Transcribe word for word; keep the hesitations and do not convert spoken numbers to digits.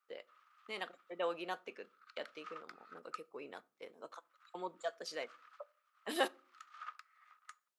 て、ね、なんかそれで補っていくやっていくのもなんか結構いいなってなんか思っちゃった次第。